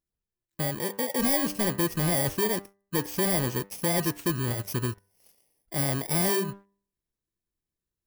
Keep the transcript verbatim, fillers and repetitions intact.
Um, it, it has kind of beats my head. I feel like, like sad as it, tragic figure accident. Um, I